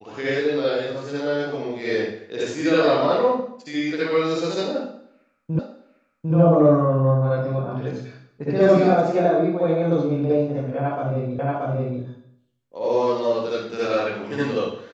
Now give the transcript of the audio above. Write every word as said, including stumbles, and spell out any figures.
mujer en, la, en esa escena como que estira la mano. ¿Sí te acuerdas de esa escena? No, no, no, no, no, no la tengo tan fresca. Es que la última vez que la vi fue en el dos mil veinte, en plena pandemia, plena pandemia. Oh, no, te, te la recomiendo.